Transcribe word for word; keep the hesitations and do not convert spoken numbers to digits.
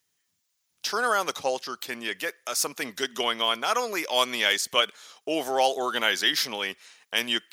turn around the culture? Can you get uh, something good going on, not only on the ice, but overall organizationally? And you